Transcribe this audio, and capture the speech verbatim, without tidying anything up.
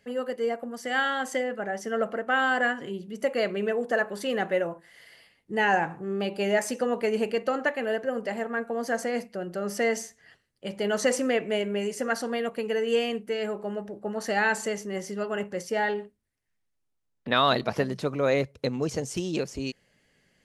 amigo que te diga cómo se hace, para ver si no los preparas. Y viste que a mí me gusta la cocina, pero nada, me quedé así como que dije, qué tonta que no le pregunté a Germán cómo se hace esto. Entonces, este, no sé si me, me, me dice más o menos qué ingredientes o cómo, cómo se hace, si necesito algo en especial. No, el pastel de choclo es, es muy sencillo, sí.